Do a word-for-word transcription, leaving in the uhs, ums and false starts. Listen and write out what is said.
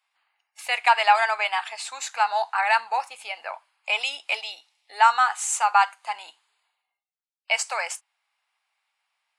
Cerca de la hora novena, Jesús clamó a gran voz diciendo: Elí, Elí, lama sabactani. Esto es: